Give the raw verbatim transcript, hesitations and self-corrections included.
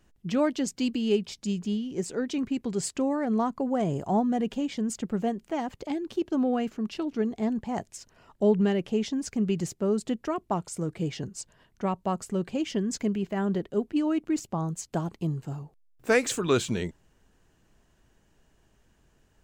Georgia's D B H D D is urging people to store and lock away all medications to prevent theft and keep them away from children and pets. Old medications can be disposed at Dropbox locations. Dropbox locations can be found at opioid response dot info. Thanks for listening.